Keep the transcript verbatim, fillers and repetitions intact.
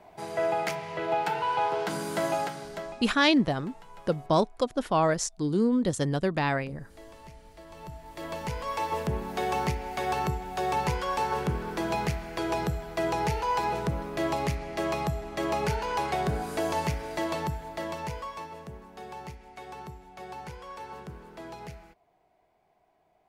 Behind them, the bulk of the forest loomed as another barrier.